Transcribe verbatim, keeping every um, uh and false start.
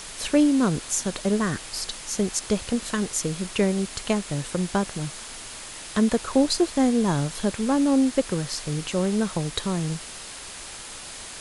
Three months had elapsed since Dick and Fancy had journeyed together from Budmouth, and the course of their love had run on vigorously during the whole time.